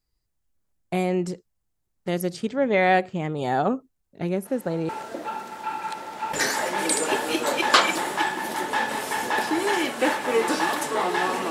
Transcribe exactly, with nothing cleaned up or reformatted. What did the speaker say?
And there's a Chita Rivera cameo. I guess this lady.